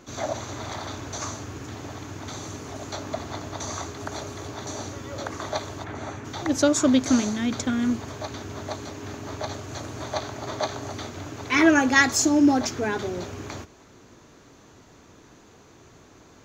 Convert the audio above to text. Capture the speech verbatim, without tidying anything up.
It's also becoming nighttime. Adam, I got so much gravel.